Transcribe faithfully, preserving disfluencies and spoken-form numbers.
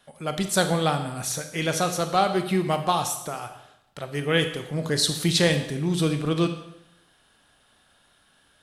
la pizza con l'ananas e la salsa barbecue, ma basta, tra virgolette, o comunque è sufficiente l'uso di prodotti